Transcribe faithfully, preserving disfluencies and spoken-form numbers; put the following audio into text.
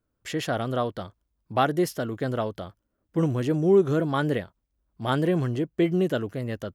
शारांत रावतां, बार्देस तालुक्यांत रावतां, पूण म्हजें मूळ घर मांद्र्यां. मांद्रें म्हणजे पेडणे तालुक्यांत येता तें